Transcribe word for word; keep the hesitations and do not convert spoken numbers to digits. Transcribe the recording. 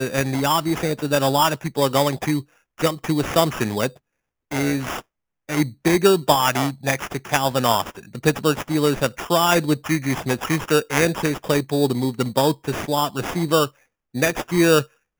and the obvious answer that a lot of people are going to jump to assumption with, is a bigger body next to Calvin Austin. The Pittsburgh Steelers have tried with Juju Smith-Schuster and Chase Claypool to move them both to slot receiver. Next year,